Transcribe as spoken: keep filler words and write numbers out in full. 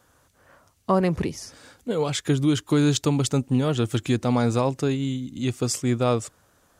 Ou nem por isso? Não, eu acho que as duas coisas estão bastante melhores. A fasquia está mais alta e, e a facilidade